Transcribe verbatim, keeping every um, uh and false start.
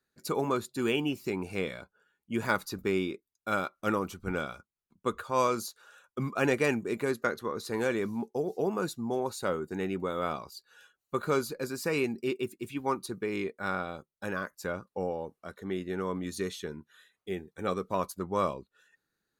to almost do anything here, you have to be uh, an entrepreneur because, and again, it goes back to what I was saying earlier, almost more so than anywhere else. Because, as I say, in, if if you want to be uh, an actor or a comedian or a musician in another part of the world,